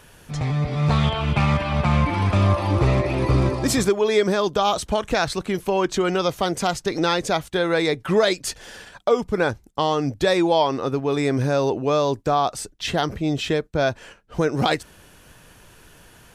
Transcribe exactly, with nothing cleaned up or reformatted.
This is the William Hill Darts Podcast. Looking forward to another fantastic night after a, a great opener on day one of the William Hill World Darts Championship. Uh, went right...